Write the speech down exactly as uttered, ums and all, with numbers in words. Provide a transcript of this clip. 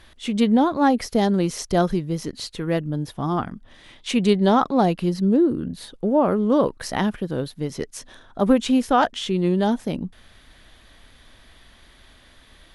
She did not like Stanley's stealthy visits to Redmond's farm. She did not like his moods or looks after those visits, of which he thought she knew nothing.